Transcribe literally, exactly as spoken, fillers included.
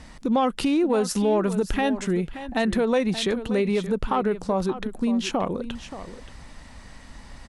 The Marquis was Lord of the Pantry, and her Ladyship Lady of the Powder Closet to Queen Charlotte.